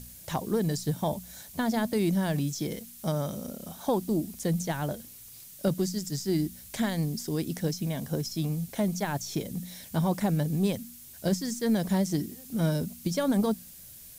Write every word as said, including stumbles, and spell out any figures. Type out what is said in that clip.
讨论的时候，大家对于它的理解呃厚度增加了，而不是只是看所谓一颗星两颗星，看价钱，然后看门面，而是真的开始呃比较能够